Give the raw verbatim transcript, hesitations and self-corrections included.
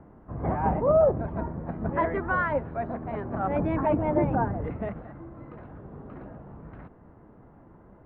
I survived. Brush your pants off. I didn't break my leg.